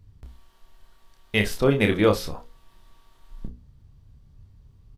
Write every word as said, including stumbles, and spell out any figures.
Estoy nervioso.